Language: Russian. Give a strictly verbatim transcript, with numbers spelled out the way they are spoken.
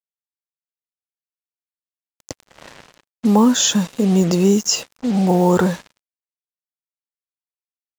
маша и медведь горы